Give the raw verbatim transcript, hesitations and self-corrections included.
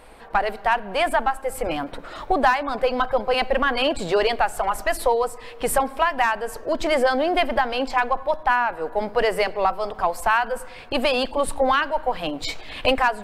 Para evitar desabastecimento, o D A I mantém uma campanha permanente de orientação às pessoas que são flagradas utilizando indevidamente água potável, como por exemplo lavando calçadas e veículos com água corrente. Em caso